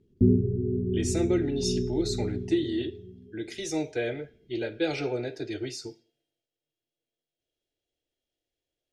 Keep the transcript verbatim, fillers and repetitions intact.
Les symboles municipaux sont le théier, le chrysanthème et la bergeronnette des ruisseaux.